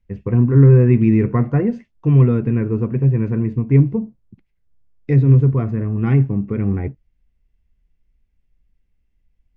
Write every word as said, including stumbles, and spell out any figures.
Es, por ejemplo, lo de dividir pantallas, como lo de tener dos aplicaciones al mismo tiempo. Eso no se puede hacer en un iPhone, pero en un iPad.